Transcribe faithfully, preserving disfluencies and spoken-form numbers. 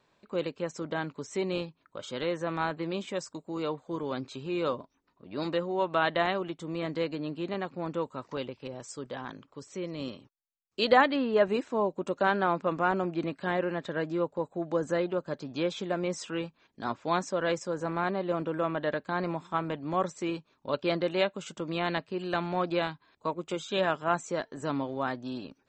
kuelekea Sudan Kusini kwa sherehe za maadhimisho ya sikukuu ya uhuru wa nchi hiyo. Ujumbe huo baadaye ulitumia ndege nyingine na kuondoka kuelekea Sudan Kusini. Idadi ya vifo kutokana na mapambano mjini Cairo inatarajiwa kuwa kubwa zaidi wakati jeshi la Misri na wafuasi wa rais wa zamani aliyeondolewa madarakani Mohamed Morsi wakiendelea kushutumiana kila mmoja kwa kuchochea ghasia za mauaji.